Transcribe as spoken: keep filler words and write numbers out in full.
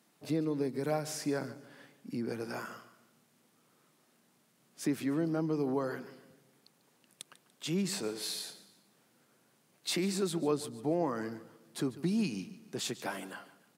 lleno de gracia y verdad. See, if you remember the word, Jesus, Jesus was born to be the Shekinah.